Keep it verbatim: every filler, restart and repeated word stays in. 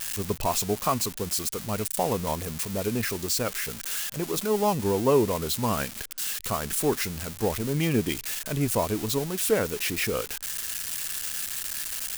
the possible consequences that might have fallen on him from that initial deception, and it was no longer a load on his mind. Kind fortune had brought him immunity, and he thought it was only fair that she should.